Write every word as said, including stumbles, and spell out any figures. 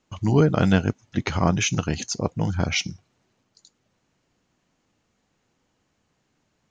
nur in einer republikanischen Rechtsordnung herrschen.